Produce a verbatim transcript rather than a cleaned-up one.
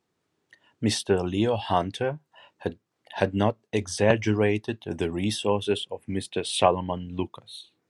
Mister Leo Hunter had, had not exaggerated the resources of Mister Salomon Lucas.